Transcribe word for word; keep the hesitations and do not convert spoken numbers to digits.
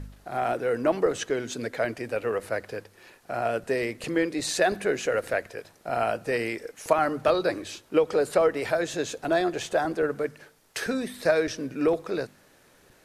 Uh, there are a number of schools in the county that are affected. Uh, the community centres are affected. Uh, the farm buildings, local authority houses, and I understand there are about two thousand local